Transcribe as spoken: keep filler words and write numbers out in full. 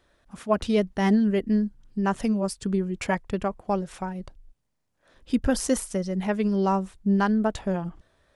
Of what he had then written, nothing was to be retracted or qualified. He persisted in having loved none but her,